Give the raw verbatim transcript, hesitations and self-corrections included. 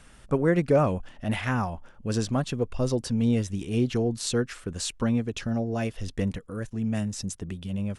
But where to go and how was as much of a puzzle to me as the age-old search for the spring of eternal life has been to earthly men since the beginning of